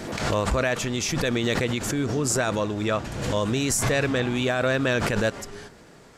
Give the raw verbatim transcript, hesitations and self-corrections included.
A karácsonyi sütemények egyik fő hozzávalója, a méz termelői ára emelkedett.